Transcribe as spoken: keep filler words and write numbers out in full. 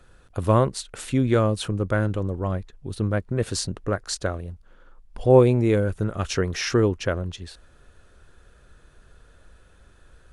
Advanced a few yards from the band on the right was a magnificent black stallion, pawing the earth and uttering shrill challenges.